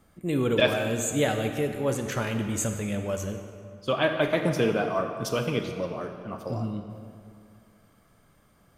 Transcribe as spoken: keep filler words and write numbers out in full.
knew what it Definitely. was. Yeah, like it wasn't trying to be something it wasn't. So I, I consider that art. And so I think I just love art an awful lot. Mm-hmm.